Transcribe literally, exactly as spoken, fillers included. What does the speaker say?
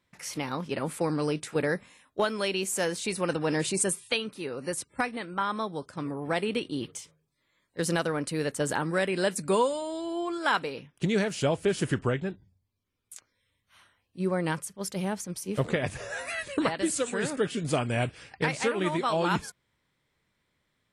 X now, you know, formerly Twitter. One lady says, she's one of the winners. She says, thank you. This pregnant mama will come ready to eat. There's another one, too, that says, I'm ready. Let's go, lobby. Can you have shellfish if you're pregnant? You are not supposed to have some seafood. Okay. there might that be is some true. restrictions on that. And I, certainly I don't know the about all lobster.